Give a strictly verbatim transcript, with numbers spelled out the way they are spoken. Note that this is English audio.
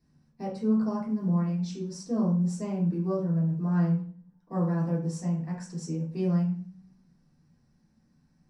At two o'clock in the morning she was still in the same bewilderment of mind, or rather the same ecstasy of feeling.